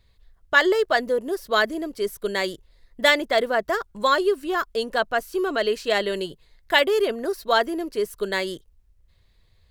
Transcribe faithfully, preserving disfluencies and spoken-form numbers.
వల్లైపందూర్ను స్వాధీనం చేసుకున్నాయి, దాని తరువాత వాయువ్య ఇంకా పశ్చిమ మలేషియాలోని కడరెమ్ను స్వాధీనం చేసుకున్నాయి.